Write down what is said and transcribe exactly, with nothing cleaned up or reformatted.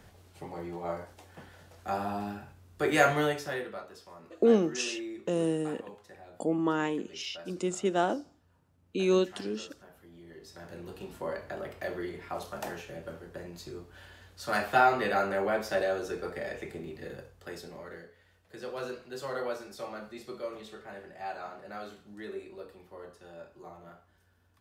from where you are. Uh, but yeah, I'm really excited about this one. Uns uh, com mais intensidade e outros. I've been looking for it at like every house plant nursery I've ever been to. So when I found it on their website, I was like, okay, I think I need to place an order. Because it wasn't, this order wasn't so much, these begonias were kind of an add-on, and I was really looking forward to Llama.